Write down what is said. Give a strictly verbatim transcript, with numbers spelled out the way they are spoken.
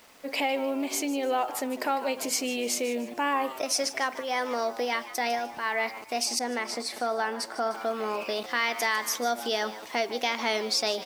OK, we're missing you lots and we can't wait to see you soon. Bye. This is Gabrielle Mulvey at Dale Barrack. This is a message for Lance Corporal Mulvey. Hi Dad, love you. Hope you get home safe.